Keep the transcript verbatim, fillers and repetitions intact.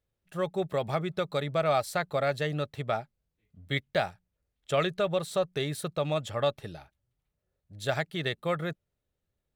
ମେଟ୍ରୋକୁ ପ୍ରଭାବିତ କରିବାର ଆଶା କରାଯାଇନଥିବା 'ବିଟା' ଚଳିତ ବର୍ଷ ତେଇଶ ତମ ଝଡ଼ ଥିଲା, ଯାହାକି ରେକର୍ଡରେ